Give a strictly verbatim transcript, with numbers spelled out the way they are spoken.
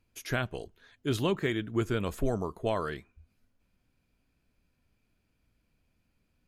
Chapel is located within a former quarry.